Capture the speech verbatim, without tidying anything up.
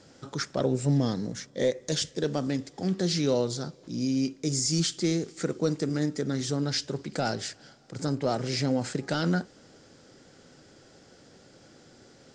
para os humanos é extremamente contagiosa e existe frequentemente nas zonas tropicais, portanto a região africana.